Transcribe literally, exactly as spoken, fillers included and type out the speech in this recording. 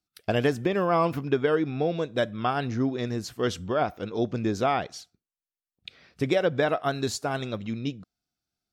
And it has been around from the very moment that man drew in his first breath and opened his eyes. To get a better understanding of unique